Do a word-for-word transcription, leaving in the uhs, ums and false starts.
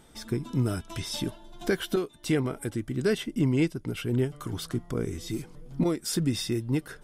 надписью. Так что тема этой передачи имеет отношение к русской поэзии. Мой собеседник